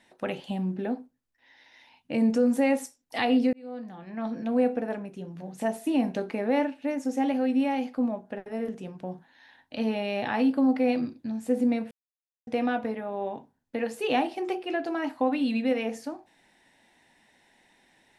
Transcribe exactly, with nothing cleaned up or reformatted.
por ejemplo. Entonces, ahí yo digo, no, no, no voy a perder mi tiempo. O sea, siento que ver redes sociales hoy día es como perder el tiempo. Eh, ahí como que, no sé si me fue el tema, pero, pero sí, hay gente que lo toma de hobby y vive de eso.